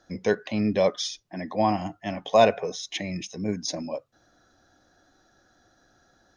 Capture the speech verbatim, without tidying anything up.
and thirteen ducks, an iguana, and a platypus changed the mood somewhat.